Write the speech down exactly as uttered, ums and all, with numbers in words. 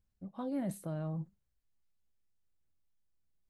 확인했어요.